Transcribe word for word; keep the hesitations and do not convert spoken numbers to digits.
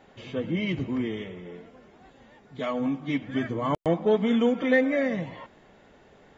शहीद हुए, क्या उनकी विधवाओं को भी लूट लेंगे?